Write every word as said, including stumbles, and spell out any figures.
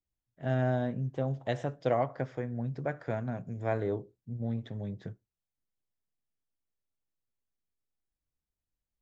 Ah, então, essa troca foi muito bacana, valeu muito, muito.